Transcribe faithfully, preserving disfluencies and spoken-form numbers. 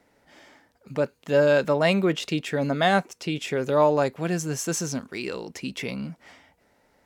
But the, the language teacher and the math teacher, they're all like, what is this? This isn't real teaching.